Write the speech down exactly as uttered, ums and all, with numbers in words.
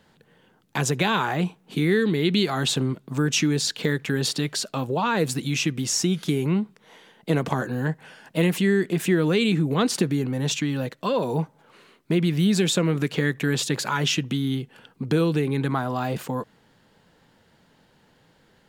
As a guy, here maybe are some virtuous characteristics of wives that you should be seeking in a partner. And if you're if you're a lady who wants to be in ministry, you're like, oh, maybe these are some of the characteristics I should be building into my life. Or